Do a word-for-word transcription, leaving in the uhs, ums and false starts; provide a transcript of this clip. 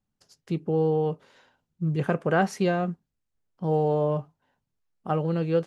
tipo viajar por Asia o alguno que otro